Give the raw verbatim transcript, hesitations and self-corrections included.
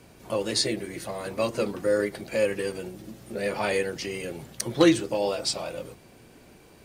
Oh, they seem to be fine. Both of them are very competitive, and they have high energy, and I'm pleased with all that side of it.